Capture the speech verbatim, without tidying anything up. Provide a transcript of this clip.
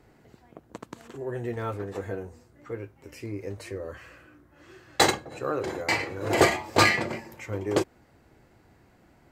what we're going to do now is we're going to go ahead and put it, the tea into our jar that we got. And then try and do it.